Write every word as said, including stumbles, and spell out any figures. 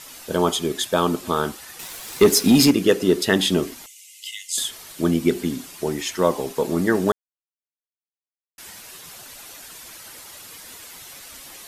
that I want you to expound upon. It's easy to get the attention of kids when you get beat or you struggle, but when you're winning,